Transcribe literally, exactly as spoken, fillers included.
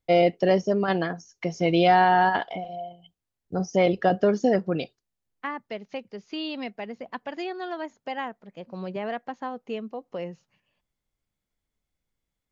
eh, tres semanas, que sería, eh, no sé, el catorce de junio. Ah, perfecto, sí, me parece. Aparte ya no lo va a esperar, porque como ya habrá pasado tiempo, pues